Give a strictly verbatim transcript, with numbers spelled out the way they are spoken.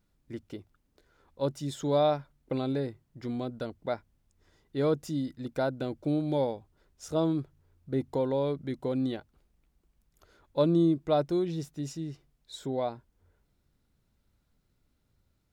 like. Oti suwa kpenam jumat dan kpah. Eoti lika dan kun mo sram bekolo bekonia. Oni platu justisi suwa